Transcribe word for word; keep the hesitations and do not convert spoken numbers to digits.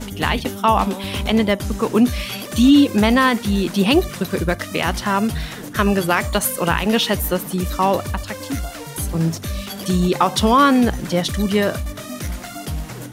die gleiche Frau am Ende der Brücke. Und die Männer, die die Hengstbrücke überquert haben, haben gesagt, dass oder eingeschätzt, dass die Frau attraktiver ist. Und die Autoren der Studie